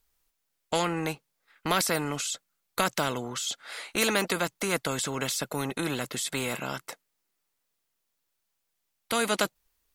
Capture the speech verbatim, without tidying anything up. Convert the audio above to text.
Onni, masennus, kataluus ilmentyvät tietoisuudessa kuin yllätysvieraat. Toivota